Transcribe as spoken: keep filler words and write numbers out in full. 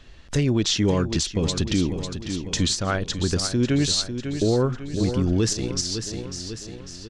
They which you are disposed to do, to side with the suitors or with Ulysses.